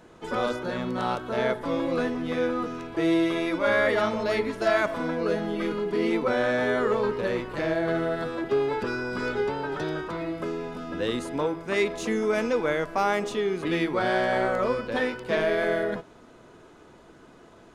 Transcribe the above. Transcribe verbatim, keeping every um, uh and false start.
Trust them not, they're fooling you. Beware, young ladies, they're fooling you. Beware, oh, take care. They smoke, they chew, and they wear fine shoes. Beware, oh, take care.